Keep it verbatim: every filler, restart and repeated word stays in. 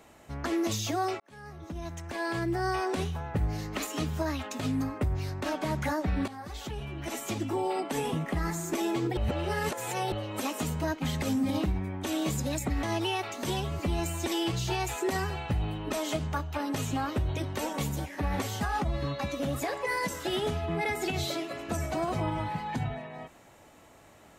Она щелкает каналы, разливает вино по бокалам нашей, красит губы красным блюдцем. Дядя с бабушкой неизвестно на лет ей, если честно. Даже папа не знает, ты пусть и хорошо отведет нас и разрешит по полу.